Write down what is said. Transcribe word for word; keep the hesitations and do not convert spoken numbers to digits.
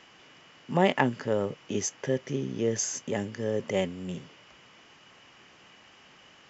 my uncle is thirty years younger than me